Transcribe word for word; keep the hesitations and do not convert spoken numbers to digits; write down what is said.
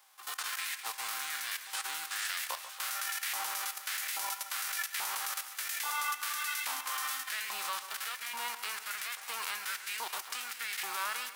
When he was adopted in verwachting in de viel op tien februari